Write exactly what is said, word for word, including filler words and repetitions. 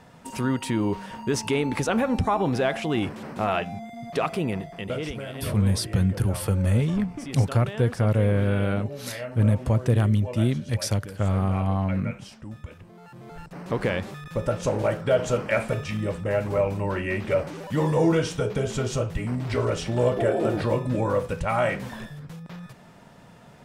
through to this game because I'm having problems actually uh, ducking and, and hitting. Mindfulness pentru femei, o carte care ne poate reaminti exact ca... Okay. But that's a, like that's an effigy of Manuel Noriega. You'll notice that this is a dangerous look at the drug war of the time.